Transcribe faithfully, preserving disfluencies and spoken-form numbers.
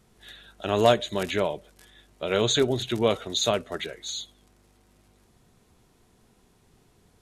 And I liked my job, but I also wanted to work on side projects.